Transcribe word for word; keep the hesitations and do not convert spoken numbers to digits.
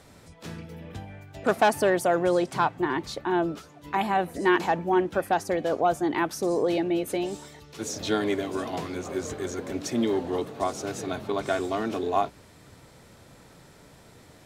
Professors are really top-notch. Um, I have not had one professor that wasn't absolutely amazing. This journey that we're on is, is, is a continual growth process, and I feel like I learned a lot.